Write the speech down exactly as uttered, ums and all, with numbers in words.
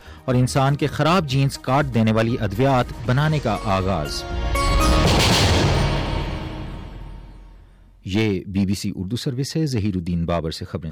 और इंसान के खराब जीन्स काट देने वाली अद्वियात बनाने का आगाज। ये बीबीसी उर्दू सर्विस है। ज़हीरुद्दीन बाबर से खबरें।